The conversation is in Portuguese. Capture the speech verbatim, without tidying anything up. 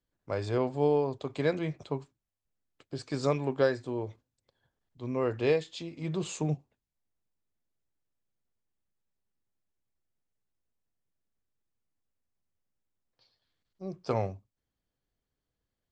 Mas eu vou, tô querendo ir, tô pesquisando lugares do, do Nordeste e do Sul. Então,